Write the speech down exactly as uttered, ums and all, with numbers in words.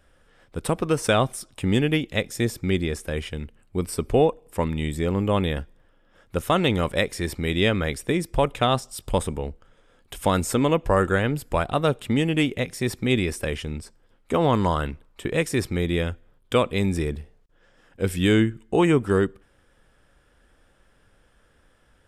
The Top of the South's community access media station, with support from New Zealand On Air. The funding of Access Media makes these podcasts possible. To find similar programs by other community access media stations, go online to access media dot n z. If you or your group